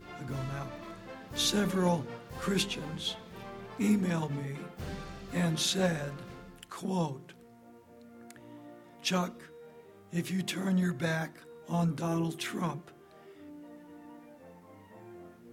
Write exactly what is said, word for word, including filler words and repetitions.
ago now, several Christians emailed me and said, quote, Chuck, if you turn your back on Donald Trump,